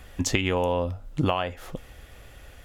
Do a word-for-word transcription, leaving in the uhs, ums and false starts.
into your life.